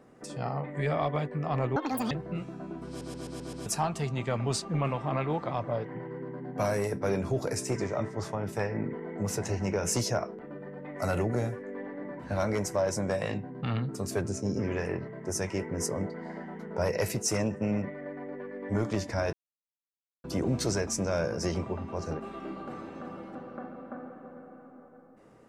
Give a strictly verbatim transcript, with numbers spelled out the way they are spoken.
Ja, wir arbeiten analog mit unseren Händen. Der Zahntechniker muss immer noch analog arbeiten. Bei, bei den hochästhetisch anspruchsvollen Fällen muss der Techniker sicher analoge Herangehensweisen wählen, mhm. sonst wird es nie individuell, das Ergebnis. Und bei effizienten Möglichkeiten, die umzusetzen, da sehe ich einen großen Vorteil.